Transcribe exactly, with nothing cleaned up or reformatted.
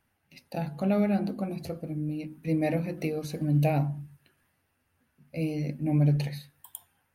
Estás colaborando con nuestro primer objetivo segmentado, eh, número tres.